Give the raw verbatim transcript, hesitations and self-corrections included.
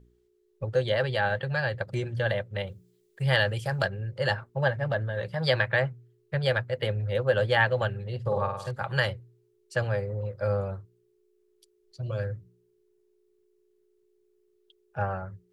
Mục tiêu dễ bây giờ trước mắt là tập gym cho đẹp nè. Thứ hai là đi khám bệnh, ý là không phải là khám bệnh mà là khám da mặt đấy. Khám da mặt để tìm hiểu về loại da của mình để phù hợp sản phẩm này. Xong rồi ờ xong rồi ờ